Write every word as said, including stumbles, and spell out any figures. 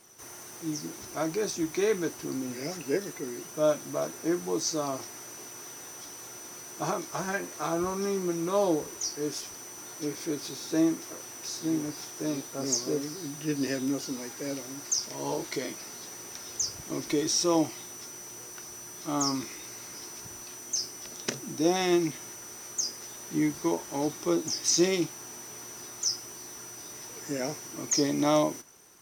You, I guess you gave it to me. Yeah, I gave it to you. But but it was. Uh, I I I don't even know if if it's the same same thing. No, it didn't have nothing like that on it. Oh, okay. Okay, so. Um. Then you go open. See. Yeah. Okay, now.